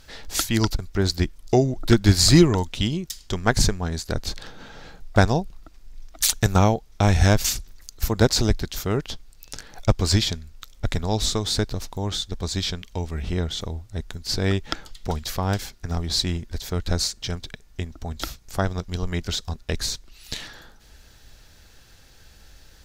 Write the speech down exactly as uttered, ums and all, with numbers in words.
field and press the O, the, the zero key to maximize that panel. And now I have, for that selected vert, a position. I can also set, of course, the position over here. So I could say zero point five, and now you see that vert has jumped in zero point five hundred millimeters on X.